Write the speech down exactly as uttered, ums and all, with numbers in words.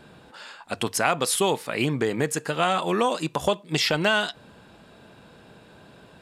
התוצאה בסוף, האם באמת זה קרה או לא, היא פחות משנה